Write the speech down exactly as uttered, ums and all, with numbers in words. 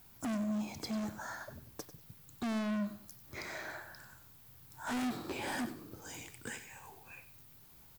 when you do that. Mm. I'm completely awake.